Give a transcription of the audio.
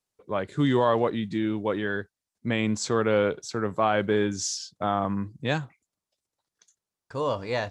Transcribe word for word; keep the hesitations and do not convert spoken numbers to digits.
like who you are, what you do, what your main sort of sort of vibe is. Um, yeah. Cool. Yeah.